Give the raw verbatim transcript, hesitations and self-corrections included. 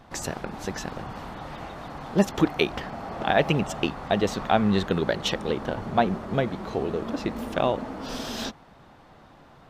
seven, six, seven. Let's put eight. I think it's eight. I just I'm just gonna go back and check later. Might might be colder because it felt